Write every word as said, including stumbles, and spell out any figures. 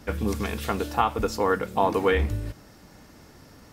of movement from the top of the sword all the way